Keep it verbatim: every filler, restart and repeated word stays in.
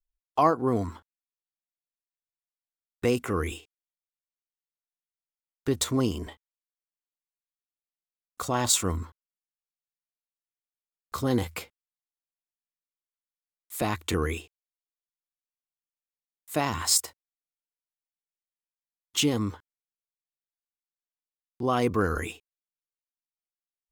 Art room. Bakery. Between. Classroom. Clinic. Factory. Fast. Gym. Library.